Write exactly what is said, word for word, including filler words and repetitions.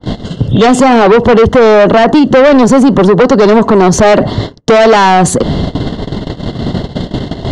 Gracias a vos por este ratito. Bueno, Ceci, por supuesto queremos conocer todas las